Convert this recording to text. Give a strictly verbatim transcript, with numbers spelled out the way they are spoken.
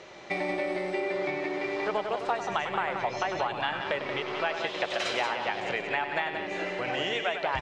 ระบบรถไฟสมัยใหม่ของไต้หวันนั้นเป็นมิตรใกล้ชิดกับจักรยานอย่างสนิทแนบแน่นวันนี้รายการ